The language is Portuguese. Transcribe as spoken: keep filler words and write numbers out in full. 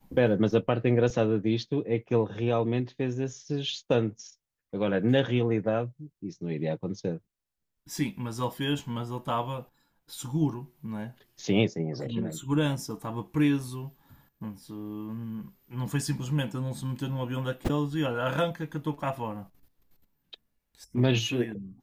Espera, mas a parte engraçada disto é que ele realmente fez esses stunts. Agora, na realidade, isso não iria acontecer. Sim, mas ele fez, mas ele estava seguro, não é? Sim, sim, Tinha exatamente. segurança, ele estava preso. Não, se- não foi simplesmente ele não se meter num avião daqueles e olha, arranca que eu estou cá fora. Isso não Mas, eh, aconteceria.